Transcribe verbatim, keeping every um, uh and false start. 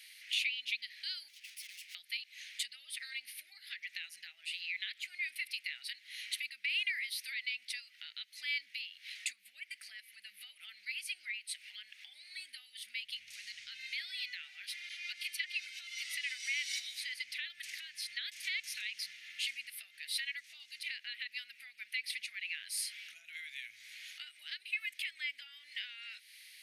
Changing who healthy to those earning four hundred thousand dollars a year, not two hundred fifty thousand dollars. Speaker Boehner is threatening to uh, a plan B to avoid the cliff with a vote on raising rates on only those making more than a million dollars. A Kentucky Republican Senator Rand Paul says entitlement cuts, not tax hikes, should be the focus. Senator Paul, good to ha- uh, have you on the program. Thanks for joining us. Glad to be with you. Uh, well, I'm here with Ken Langone. Uh,